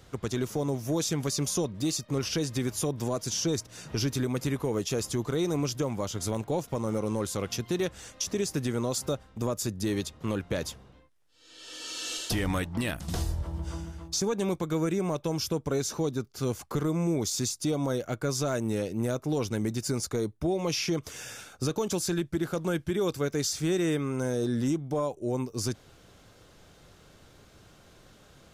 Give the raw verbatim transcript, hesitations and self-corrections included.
По телефону восемь восемьсот десять ноль шесть девятьсот двадцать шесть. Жители материковой части Украины, мы ждем ваших звонков по номеру ноль сорок четыре четыреста девяносто двадцать девять ноль пять. Тема дня. Сегодня мы поговорим о том, что происходит в Крыму с системой оказания неотложной медицинской помощи. Закончился ли переходной период в этой сфере, либо он затянулся?